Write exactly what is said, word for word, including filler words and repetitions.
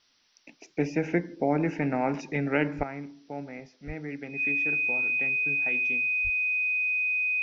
Specific polyphenols in red wine pomace may be beneficial for dental hygiene.